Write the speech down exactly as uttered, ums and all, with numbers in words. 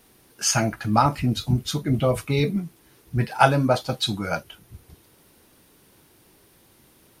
Sankt Martinsumzug im Dorf geben, mit allem, was dazugehört.